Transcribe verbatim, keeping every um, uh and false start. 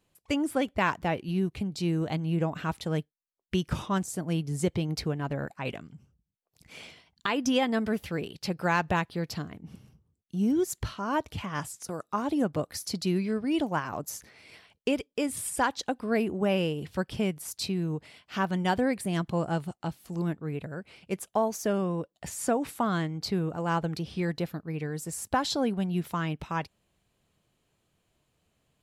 things like that that you can do and you don't have to like be constantly zipping to another item. Idea number three, to grab back your time. Use podcasts or audiobooks to do your read alouds. It is such a great way for kids to have another example of a fluent reader. It's also so fun to allow them to hear different readers, especially when you find podcasts